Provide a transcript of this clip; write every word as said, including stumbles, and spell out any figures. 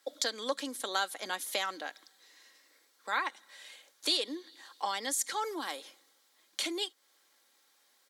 walked in looking for love and I found it. Right? Then, Ines Conway. Connect